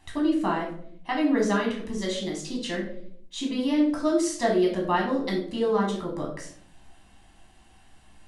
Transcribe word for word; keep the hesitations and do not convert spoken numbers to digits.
twenty-five, having resigned her position as teacher, she began close study of the Bible and theological books.